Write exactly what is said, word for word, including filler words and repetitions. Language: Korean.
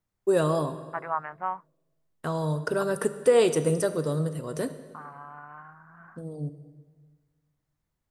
뭐야? 발효하면서? 어, 그러면 그때 이제 냉장고에 넣어놓으면 되거든? 아, 음.